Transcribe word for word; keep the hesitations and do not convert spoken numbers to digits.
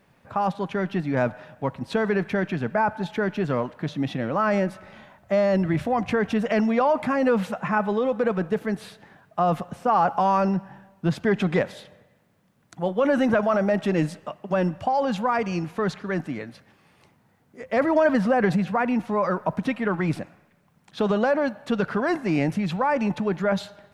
Pentecostal churches, you have more conservative churches or Baptist churches or Christian Missionary Alliance and Reformed churches, and we all kind of have a little bit of a difference of thought on the spiritual gifts. Well, one of the things I want to mention is when Paul is writing First Corinthians, every one of his letters he's writing for a particular reason. So the letter to the Corinthians, he's writing to address